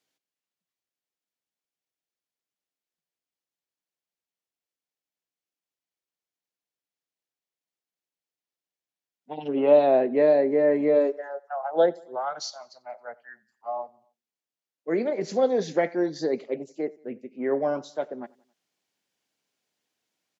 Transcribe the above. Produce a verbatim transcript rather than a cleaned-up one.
Oh yeah, yeah, yeah, yeah, yeah. No, I like a lot of songs on that record. Um, or even it's one of those records like I just get like the earworm stuck in my